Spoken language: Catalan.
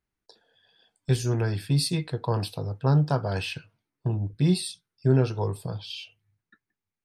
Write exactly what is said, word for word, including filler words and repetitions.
És un edifici que consta de planta baixa, un pis i unes golfes.